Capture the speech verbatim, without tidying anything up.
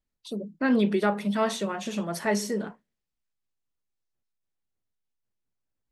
是的。那你比较平常喜欢吃什么菜系呢？